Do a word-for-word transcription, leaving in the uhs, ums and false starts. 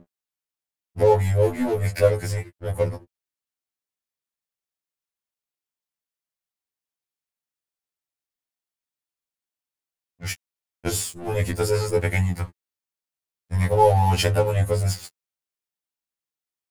Bogi, Bogi, Bogi, claro que sí, me acuerdo. Ush, los muñequitos esos de pequeñito. Tenía como ochenta muñecos de esos.